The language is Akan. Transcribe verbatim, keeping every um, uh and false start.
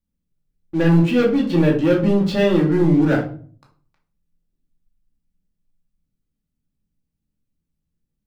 Nantwie bi gyina dua bi nkyɛn ewura.